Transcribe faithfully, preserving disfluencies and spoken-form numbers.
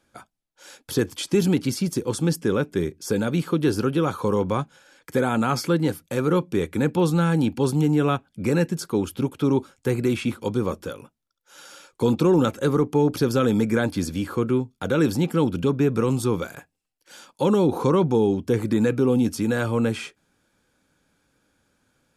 Před čtyřmi tisíci osmisty lety se na východě zrodila choroba, která následně v Evropě k nepoznání pozměnila genetickou strukturu tehdejších obyvatel. Kontrolu nad Evropou převzali migranti z východu a dali vzniknout době bronzové. Onou chorobou tehdy nebylo nic jiného než